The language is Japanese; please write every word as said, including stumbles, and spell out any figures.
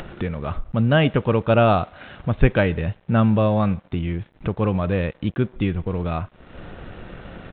っていうのが、まあ、ないところから、まあ、世界でナンバーワンっていうところまで行くっていうところが